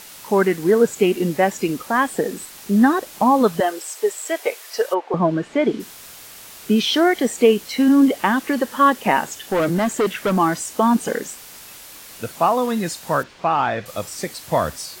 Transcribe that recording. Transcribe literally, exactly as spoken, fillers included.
corded real estate investing classes, not all of them specific to Oklahoma City. Be sure to stay tuned after the podcast for a message from our sponsors. The following is part five of six parts